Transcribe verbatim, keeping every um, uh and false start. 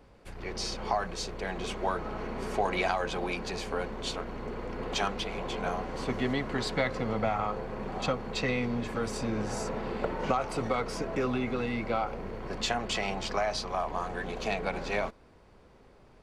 It's hard to sit there and just work forty hours a week just for a sort of jump change, you know? So give me perspective about chump change versus lots of bucks illegally gotten. The chump change lasts a lot longer and you can't go to jail.